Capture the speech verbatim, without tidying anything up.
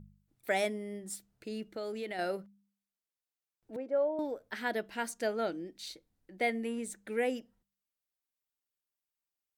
friends, people, you know. We'd all had a pasta lunch, then these great